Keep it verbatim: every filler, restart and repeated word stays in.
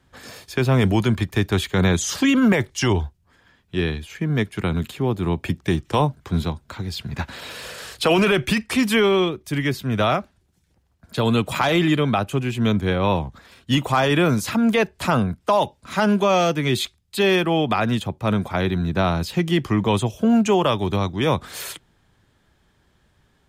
세상의 모든 빅데이터 시간에 수입 맥주, 예, 수입 맥주라는 키워드로 빅데이터 분석하겠습니다. 자, 오늘의 빅퀴즈 드리겠습니다. 자, 오늘 과일 이름 맞춰주시면 돼요. 이 과일은 삼계탕, 떡, 한과 등의 식재로 많이 접하는 과일입니다. 색이 붉어서 홍조라고도 하고요.